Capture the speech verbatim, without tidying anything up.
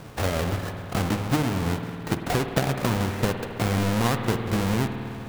of a beginning to take back ownership and market the